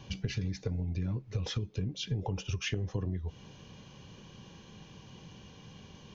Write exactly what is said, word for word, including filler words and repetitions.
especialista mundial del seu temps en construcció en formigó.